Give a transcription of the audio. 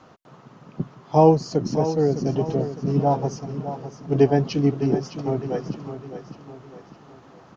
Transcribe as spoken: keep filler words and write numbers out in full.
Howe's successor as editor, Leela Hassan, would eventually be his third wife.